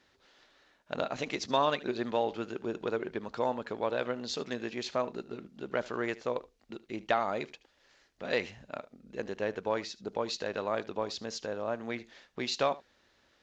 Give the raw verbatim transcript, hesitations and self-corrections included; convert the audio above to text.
And I think it's Marnik that was involved with, it, with whether it be McCormack or whatever, and suddenly they just felt that the, the referee had thought that he dived. But hey, at the end of the day, the boys the boys stayed alive, the boy Smith stayed alive, and we, we stopped.